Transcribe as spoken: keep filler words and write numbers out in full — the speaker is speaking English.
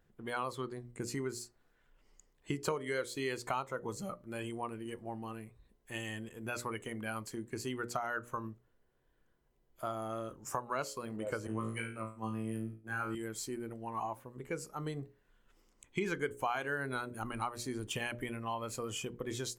to be honest with you, because he was he told U F C his contract was up and that he wanted to get more money, and, and that's what it came down to, because he retired from uh, from wrestling because wrestling. he wasn't getting enough money, and now the U F C didn't want to offer him because I mean. He's a good fighter, and I mean, obviously he's a champion and all that other shit. But he's just